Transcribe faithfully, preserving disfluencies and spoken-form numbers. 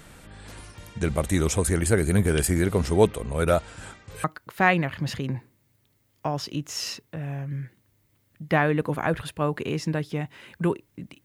del Partido Socialista que tienen que decidir con su voto. No era... Fijner misschien als iets um, duidelijk of uitgesproken is. En dat je... Ik bedoel,